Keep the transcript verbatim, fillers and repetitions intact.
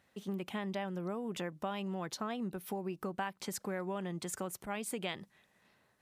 kicking the can down the road or buying more time before we go back to square one and discuss price again?